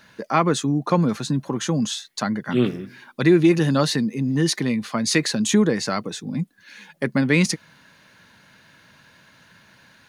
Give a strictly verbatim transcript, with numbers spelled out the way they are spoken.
arbejdsuge kommer jo fra sådan en produktionstankegang. Mm-hmm. Og det er jo i virkeligheden også en, en nedskalering fra en seks og en syv dages arbejdsuge, ikke? At man hver eneste